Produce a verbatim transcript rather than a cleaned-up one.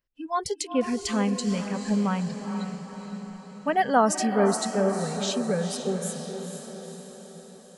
He wanted to give her time to make up her mind about him. When at last he rose to go away, she rose also.